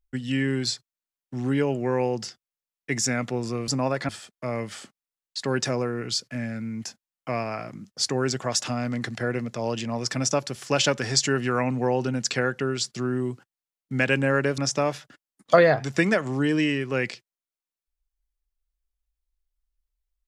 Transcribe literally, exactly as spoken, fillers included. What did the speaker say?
use real world examples of and all that kind of, of storytellers and um, stories across time and comparative mythology and all this kind of stuff to flesh out the history of your own world and its characters through meta narrative and stuff. Oh yeah. The thing that really like